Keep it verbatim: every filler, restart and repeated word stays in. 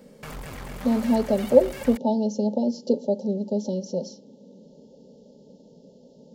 Nan Hai Temple, Kupang in Singapore Institute for Clinical Sciences.